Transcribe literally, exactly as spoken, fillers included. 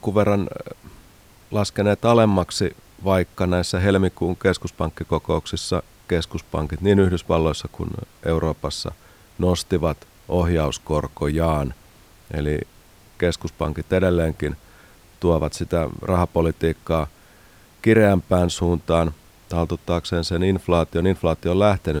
kun verran laskeneet alemmaksi, vaikka näissä helmikuun keskuspankkikokouksissa keskuspankit niin Yhdysvalloissa kuin Euroopassa nostivat ohjauskorkojaan. Eli keskuspankit edelleenkin tuovat sitä rahapolitiikkaa kireämpään suuntaan taltuttaakseen sen inflaation. Inflaatio on lähtenyt